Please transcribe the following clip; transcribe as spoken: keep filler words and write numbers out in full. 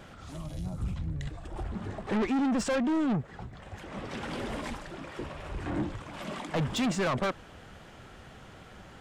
No, they're not eating it. They were eating the sardine! I jinxed it on purpose.